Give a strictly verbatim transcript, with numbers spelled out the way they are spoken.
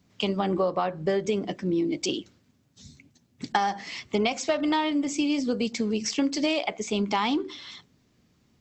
can one go about building a community? Uh, the next webinar in the series will be two weeks from today at the same time.